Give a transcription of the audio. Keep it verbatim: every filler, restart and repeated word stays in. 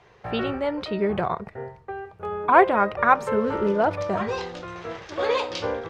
feeding them to your dog. Our dog absolutely loved them.